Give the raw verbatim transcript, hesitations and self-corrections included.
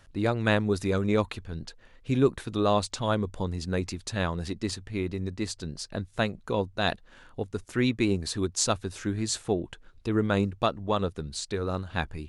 The young man was the only occupant. He looked for the last time upon his native town as it disappeared in the distance, and thanked God that, of the three beings who had suffered through his fault, there remained but one of them still unhappy.